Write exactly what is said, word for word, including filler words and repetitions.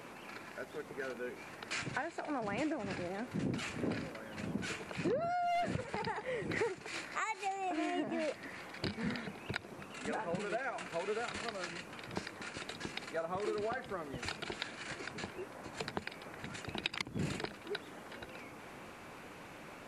That's what you gotta do. I just don't want to land on it, yeah. I do it, I do it. You gotta hold it out. Hold it out in front of you. You gotta hold it away from you.